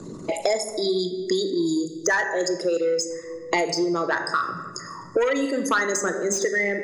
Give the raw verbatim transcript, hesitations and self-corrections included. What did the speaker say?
S E B E dot educators at gmail dot com. Or you can find us on Instagram